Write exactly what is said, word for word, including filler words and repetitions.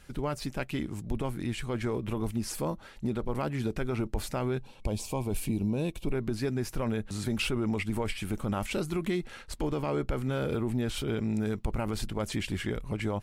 sytuacji takiej w budowie, jeśli chodzi o drogownictwo, nie doprowadzić do tego, żeby powstały państwowe firmy, które by z jednej strony zwiększyły możliwości wykonawcze, z drugiej spowodowały pewne również poprawę sytuacji, jeśli chodzi o